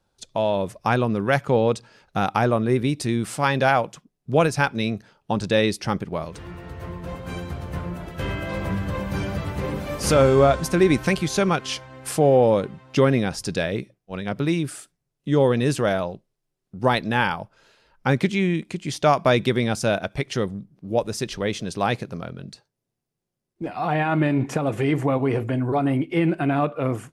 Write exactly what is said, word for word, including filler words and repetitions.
of Eilon the Record, uh, Eilon Levy, to find out what is happening on today's Trumpet World. So, uh, Mister Levy, thank you so much for joining us today. Morning. I believe you're in Israel right now. And could you could you start by giving us a, a picture of what the situation is like at the moment? I am in Tel Aviv, where we have been running in and out of